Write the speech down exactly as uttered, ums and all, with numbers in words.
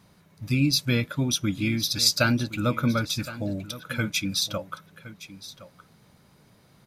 These vehicles were used as standard locomotive-hauled coaching stock.